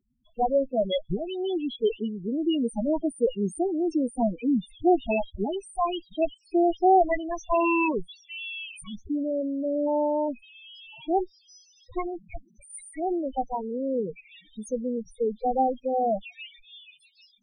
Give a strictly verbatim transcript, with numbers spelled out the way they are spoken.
ラブエフエム、モーニングミュージック in グルービームサマーフェスにせんにじゅうさん in 福岡開催決定となりました。昨年も、本当にたくさんの方に遊びに来ていただいて、